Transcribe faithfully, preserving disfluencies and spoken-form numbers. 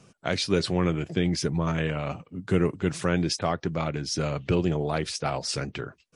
Actually, that's one of the things that my uh, good good friend has talked about is uh, building a lifestyle center.